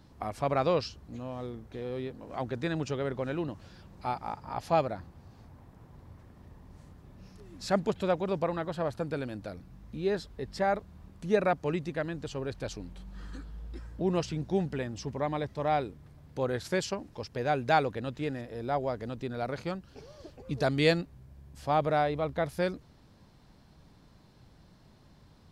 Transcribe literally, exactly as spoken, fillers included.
al Fabra dos, no al que hoy, aunque tiene mucho que ver con el uno, a, a, a Fabra, se han puesto de acuerdo para una cosa bastante elemental, y es echar tierra políticamente sobre este asunto. Unos incumplen su programa electoral por exceso, Cospedal da lo que no tiene el agua, que no tiene la región, y también Fabra y Valcárcel